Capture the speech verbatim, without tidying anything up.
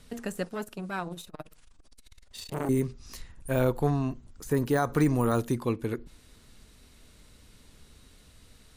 Cred că se pot schimba ușor. Și uh, cum se încheia primul articol pe